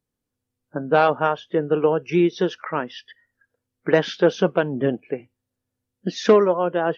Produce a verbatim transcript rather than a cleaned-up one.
And thou hast in the Lord Jesus Christ blessed us abundantly. So, Lord, as